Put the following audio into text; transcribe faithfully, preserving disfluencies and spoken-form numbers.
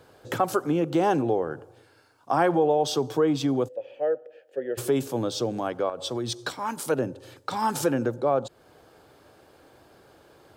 Comfort me again, Lord. I will also praise you with the harp for your faithfulness, oh my God. So he's confident, confident of God's